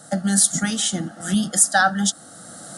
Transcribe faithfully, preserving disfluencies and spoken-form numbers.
administration re-established